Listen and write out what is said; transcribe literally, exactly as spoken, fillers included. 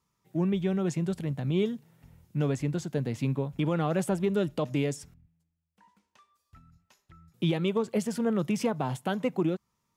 un millón novecientos treinta mil novecientos setenta y cinco. Y bueno, ahora estás viendo el top diez. Y amigos, esta es una noticia bastante curiosa.